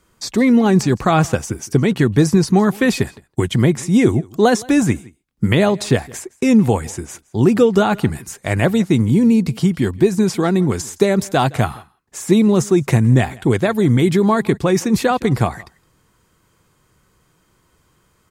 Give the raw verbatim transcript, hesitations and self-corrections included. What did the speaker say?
streamlines your processes to make your business more efficient, which makes you less busy. Mail checks, invoices, legal documents, and everything you need to keep your business running with Stamps dot com. Seamlessly connect with every major marketplace and shopping cart.